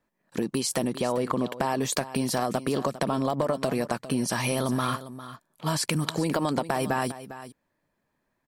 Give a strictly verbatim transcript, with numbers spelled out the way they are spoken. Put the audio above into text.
rypistänyt ja oikonut päällystakkinsa alta pilkottavan laboratoriotakkinsa helmaa, laskenut kuinka monta päivää